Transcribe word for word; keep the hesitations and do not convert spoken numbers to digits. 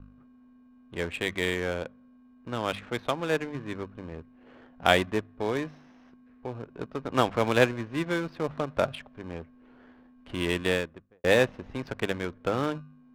E eu cheguei a... Não, acho que foi só a Mulher Invisível primeiro. Aí depois... Porra, eu tô... Não, foi a Mulher Invisível e o Senhor Fantástico primeiro. Que ele é D P S, assim, só que ele é meio tanque.